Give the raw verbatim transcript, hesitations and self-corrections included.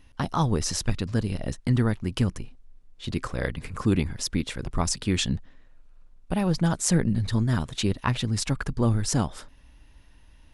"I always suspected Lydia as indirectly guilty," she declared in concluding her speech for the prosecution, "but I was not certain until now that she had actually struck the blow herself."